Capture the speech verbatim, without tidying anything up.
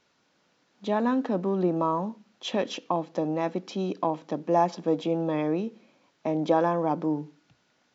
Jalan Kebun Limau Church of the Nativity of the Blessed Virgin Mary and Jalan Rabu